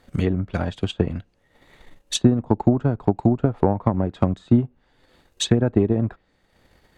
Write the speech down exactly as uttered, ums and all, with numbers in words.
mellem Pleistocæn. Siden Crocuta Crocuta forekommer i Tongtse, sætter dette en